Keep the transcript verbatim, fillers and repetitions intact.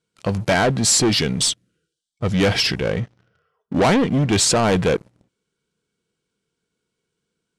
of bad decisions of yesterday, why don't you decide that